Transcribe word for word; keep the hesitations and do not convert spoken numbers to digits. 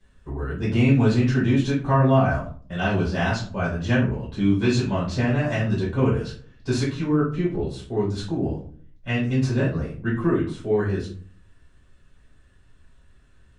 The game was introduced at Carlisle, and I was asked by the general to visit Montana and the Dakotas to secure pupils for the school, and incidentally, recruits for his